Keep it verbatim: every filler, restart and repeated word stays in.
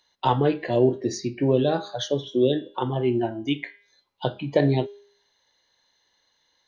Hamaika urte zituela jaso zuen amarengandik Akitaniako